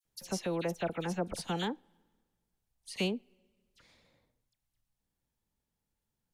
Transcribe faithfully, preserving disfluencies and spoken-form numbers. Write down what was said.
¿Estás segura de estar con esa persona? ¿Sí?